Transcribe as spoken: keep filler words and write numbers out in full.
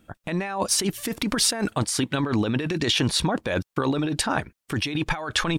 And now save fifty percent on Sleep Number limited edition smart beds for a limited time. For J D Power twenty